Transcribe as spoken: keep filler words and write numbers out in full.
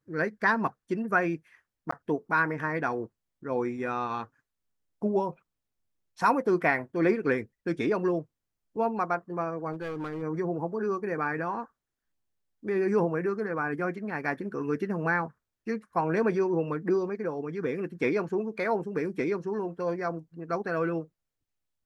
lấy cá mập chín vây, bạch tuộc ba mươi hai đầu, rồi uh, cua sáu mươi tư càng, tôi lấy được liền, tôi chỉ ông luôn. Đúng mà bạch mà hoàng mà vua Hùng không có đưa cái đề bài đó. Bây giờ vua Hùng phải đưa cái đề bài là do chính ngài cài chính cự người chính Hồng Mao. Chứ còn nếu mà vua Hùng mà đưa mấy cái đồ mà dưới biển là tôi chỉ ông xuống, tôi kéo ông xuống biển, tôi chỉ ông xuống luôn, tôi với ông đấu tay đôi luôn.